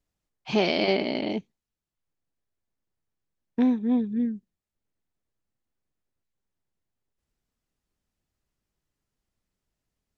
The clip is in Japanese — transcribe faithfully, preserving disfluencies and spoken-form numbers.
へえ。うんうんうん。